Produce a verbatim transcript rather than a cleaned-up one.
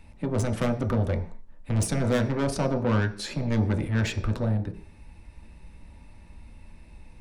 It was in front of the building, and as soon as Edgardo saw the words, he knew where the airship had landed.